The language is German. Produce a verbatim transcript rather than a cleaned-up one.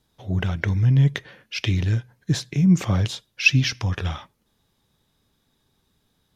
Bruder Dominik Stehle ist ebenfalls Skisportler.